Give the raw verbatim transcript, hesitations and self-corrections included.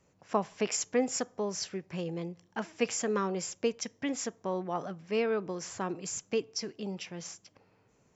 For fixed principal's repayment, a fixed amount is paid to principal while a variable sum is paid to interest.